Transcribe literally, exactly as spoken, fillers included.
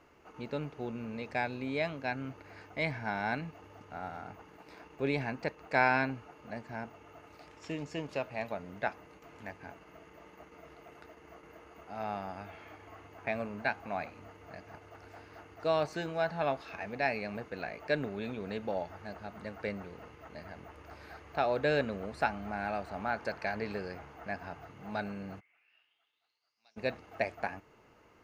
มีต้นทุนในการเลี้ยงการให้อาหารบริหารจัดการนะครับซึ่งซึ่งจะแพงกว่าหนูดักนะครับแพงกว่าหนูดักหน่อยนะครับก็ซึ่งว่าถ้าเราขายไม่ได้ยังไม่เป็นไรก็หนูยังอยู่ในบ่อนะครับยังเป็นอยู่นะครับถ้าออเดอร์หนูสั่งมาเราสามารถจัดการได้เลยนะครับมันมันก็แตกต่าง